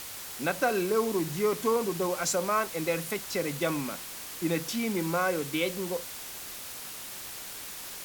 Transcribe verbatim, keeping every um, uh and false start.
natal lewru jiyotondu dow asaman e nder feccere jamma ina tiimi maayo deejngo